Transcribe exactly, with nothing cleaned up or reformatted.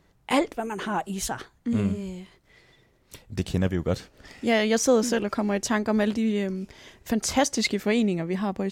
alt, hvad man har i sig. Mm. Øh, Det kender vi jo godt. Ja, jeg sidder selv og kommer i tanke om alle de øhm, fantastiske foreninger, vi har på